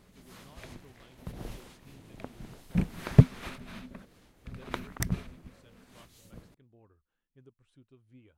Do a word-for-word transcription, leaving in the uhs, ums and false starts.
It was not until nineteen fourteen he sent across the Mexican border in the pursuit of Villa,